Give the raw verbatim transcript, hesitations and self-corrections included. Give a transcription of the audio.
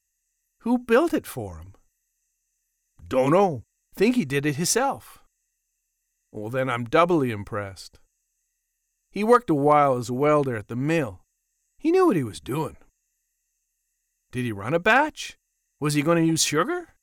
Who built it for him? Don't know. Think he did it himself. Well, then I'm doubly impressed. He worked a while as a welder at the mill. He knew what he was doing. Did he run a batch? Was he going to use sugar?